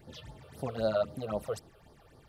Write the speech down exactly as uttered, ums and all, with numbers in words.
for the, you know, for